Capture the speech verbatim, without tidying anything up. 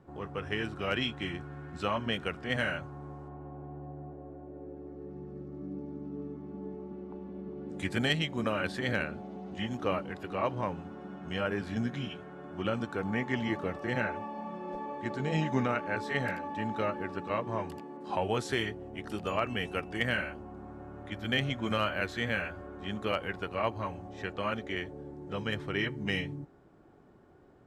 और परहेजगारी के जाम में करते हैं। कितने ही गुनाह ऐसे हैं जिनका इर्तिकाब हम मियारे जिंदगी बुलंद करने के लिए करते हैं। कितने ही गुनाह ऐसे हैं जिनका इर्तिकाब हम हवसे इक़्तिदार में करते हैं। कितने ही गुनाह ऐसे हैं जिनका इर्तिकाब हम शैतान के दमे फरेब में